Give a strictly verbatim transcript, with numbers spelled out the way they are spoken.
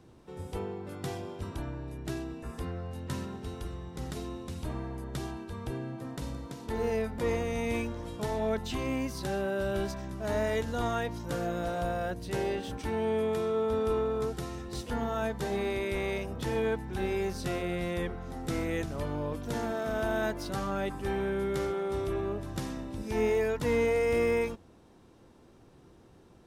Living for Jesus, a life that is true, striving to please Him in all that I do, yielding